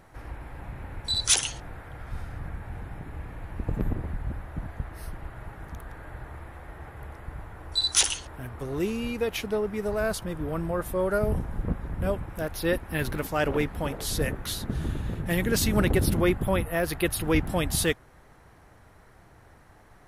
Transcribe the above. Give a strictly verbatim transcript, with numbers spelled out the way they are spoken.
I believe that should be the last, maybe one more photo. Nope, that's it, and it's going to fly to waypoint six. And you're going to see when it gets to waypoint, as it gets to waypoint six,